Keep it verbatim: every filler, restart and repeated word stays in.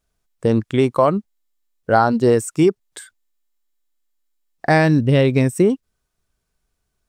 Then click on run the script, and here you can see